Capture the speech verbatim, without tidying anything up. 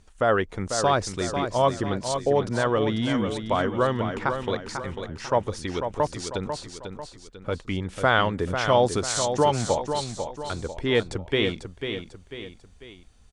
very concisely the arguments ordinarily used by Roman Catholics in controversy with Protestants had been found in Charles's strongbox and appeared to be